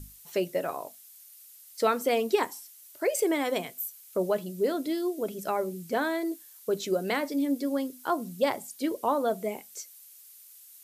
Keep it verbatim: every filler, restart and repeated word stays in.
faith at all. So I'm saying, yes, praise him in advance for what he will do, what he's already done, what you imagine him doing. Oh, yes, do all of that.